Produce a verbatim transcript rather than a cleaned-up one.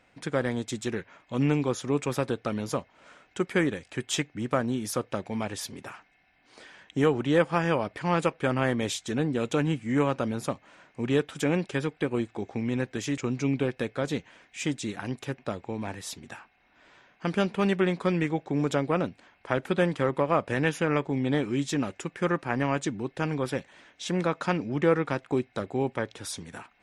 퍼센트가량의 지지를 얻는 것으로 조사됐다면서 투표일에 규칙 위반이 있었다고 말했습니다. 이어 우리의 화해와 평화적 변화의 메시지는 여전히 유효하다면서 우리의 투쟁은 계속되고 있고 국민의 뜻이 존중될 때까지 쉬지 않겠다고 말했습니다. 한편 토니 블링컨 미국 국무장관은 발표된 결과가 베네수엘라 국민의 의지나 투표를 반영하지 못하는 것에 심각한 우려를 갖고 있다고 밝혔습니다.